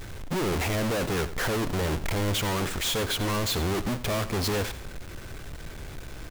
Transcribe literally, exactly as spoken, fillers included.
You ain't had that there coat and them pants on for six months, and what you talk as if